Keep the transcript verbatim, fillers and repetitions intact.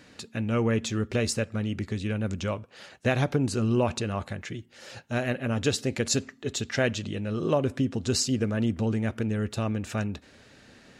and no way to replace that money because you don't have a job. That happens a lot in our country. Uh, and, and I just think it's a, it's a tragedy. And a lot of people just see the money building up in their retirement fund